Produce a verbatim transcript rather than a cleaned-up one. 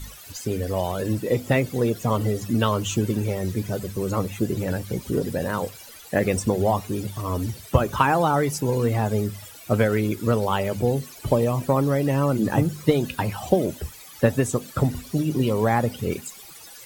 seen at all. And it, thankfully, it's on his non-shooting hand, because if it was on his shooting hand, I think he would have been out against Milwaukee. Um, but Kyle Lowry is slowly having a very reliable playoff run right now, and I think, I hope that this completely eradicates